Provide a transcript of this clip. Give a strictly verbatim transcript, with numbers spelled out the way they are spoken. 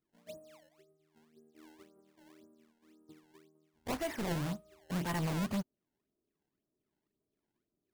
Κάθε χρόνο, με παραμονή των